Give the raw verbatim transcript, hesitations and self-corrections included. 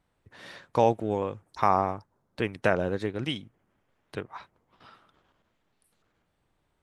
高估了它对你带来的这个利益，对吧？